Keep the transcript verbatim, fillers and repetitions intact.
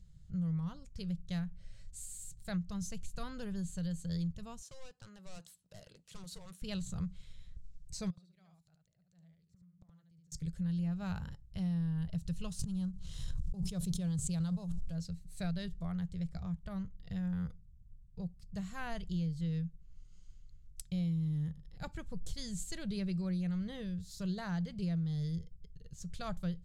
normalt till vecka femton sexton då det visade sig inte vara så, utan det var ett kromosomfel som, som var så gravt att, att liksom barnet inte skulle kunna leva eh, efter förlossningen. Och jag fick göra en sen abort, alltså föda ut barnet i vecka arton. Eh, och det här är ju eh, apropå kriser och det vi går igenom nu, så lärde det mig såklart vad